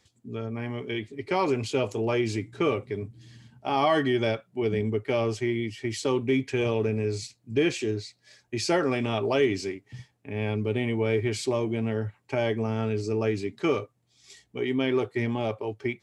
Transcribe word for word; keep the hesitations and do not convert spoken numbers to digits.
the name of it. He calls himself the lazy cook. And I argue that with him because he, he's so detailed in his dishes. He's certainly not lazy. And, but anyway, his slogan or tagline is the lazy cook. But you may look him up, old Pete